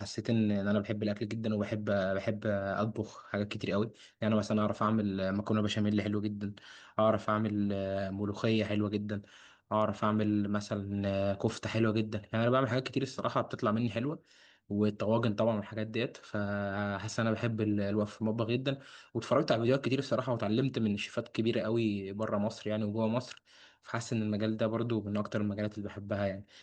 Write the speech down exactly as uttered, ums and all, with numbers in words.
حسيت ان إن انا بحب الاكل جدا، وبحب بحب اطبخ حاجات كتير قوي. يعني مثلا اعرف اعمل مكرونه بشاميل حلو جدا، اعرف اعمل آه، ملوخيه حلوه جدا، اعرف اعمل مثلا آه، كفته حلوه جدا. يعني انا بعمل حاجات كتير الصراحه بتطلع مني حلوه، والطواجن طبعا والحاجات ديت. فحاسس انا بحب ال- الوقف في المطبخ جدا. واتفرجت على فيديوهات كتير الصراحه، واتعلمت من شيفات كبيره قوي بره مصر يعني وجوه مصر. فحاسس ان المجال ده برضو من اكتر المجالات اللي بحبها يعني.